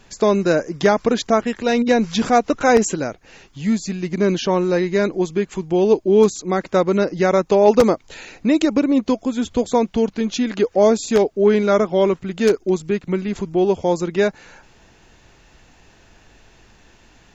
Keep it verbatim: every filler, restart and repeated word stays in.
O'zbekistonda gapirish taqiqlangan jihati qaysilar? yuz yilligini nishonlagan o'zbek futboli o'z maktabini yarata oldimi? Nega bir ming to'qqiz yuz to'qson to'rtinchi yilgi Osiyo o'yinlari g'olibligi o'zbek milliy futboli hozirga